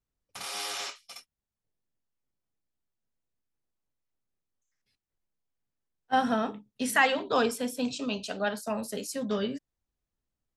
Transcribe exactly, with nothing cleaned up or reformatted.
Aham. E saiu dois recentemente. Agora só não sei se o dois.